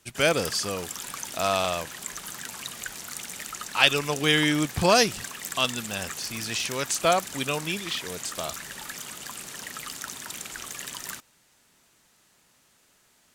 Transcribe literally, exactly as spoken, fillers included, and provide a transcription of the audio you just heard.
better. So uh, I don't know where he would play on the Mets. He's a shortstop. We don't need a shortstop.